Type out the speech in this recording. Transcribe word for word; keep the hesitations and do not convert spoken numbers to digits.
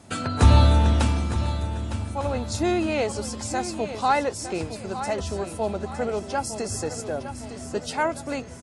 Following two years of successful pilot schemes for the potential reform of the criminal justice system, the charitably